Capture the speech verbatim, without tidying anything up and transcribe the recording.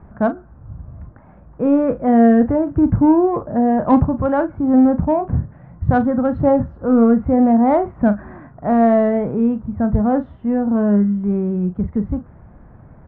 comme. Et euh, Péric Pitrou, euh, anthropologue si je ne me trompe, chargé de recherche au C N R S, euh, et qui s'interroge sur euh, les qu'est-ce que c'est